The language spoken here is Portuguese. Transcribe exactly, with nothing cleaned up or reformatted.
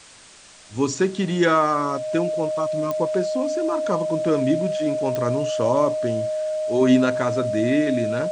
Você queria ter um contato maior com a pessoa, você marcava com teu amigo de encontrar num shopping ou ir na casa dele, né?